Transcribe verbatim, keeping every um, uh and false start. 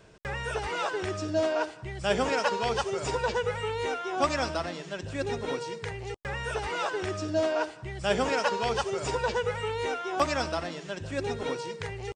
나 형이랑 그거 하고 싶어요. 형이랑 나랑 옛날에 듀엣한 거 뭐지? 나 형이랑 그거 하고 싶어요. 형이랑 나랑 옛날에 듀엣한 거 뭐지?